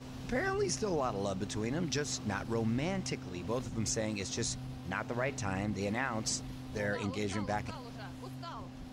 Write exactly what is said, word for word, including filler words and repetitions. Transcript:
Apparently still a lot of love between them, just not romantically. Both of them saying it's just not the right time. They announced their engagement back